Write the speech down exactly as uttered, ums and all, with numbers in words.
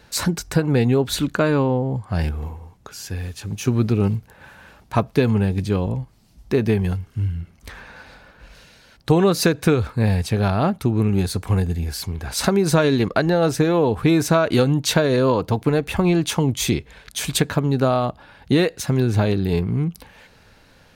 산뜻한 메뉴 없을까요? 아유, 글쎄, 참 주부들은 밥 때문에, 그죠? 때 되면. 음. 도넛 세트, 네, 제가 두 분을 위해서 보내드리겠습니다. 삼이사일 님, 안녕하세요. 회사 연차예요. 덕분에 평일 청취 출첵합니다. 예, 삼일사일 님.